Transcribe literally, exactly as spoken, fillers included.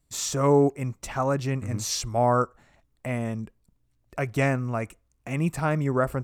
so intelligent mm-hmm. and smart. And again, like anytime you reference